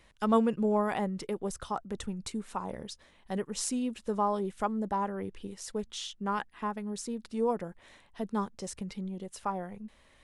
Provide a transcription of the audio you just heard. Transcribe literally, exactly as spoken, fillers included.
A moment more, and it was caught between two fires, and it received the volley from the battery piece, which, not having received the order, had not discontinued its firing.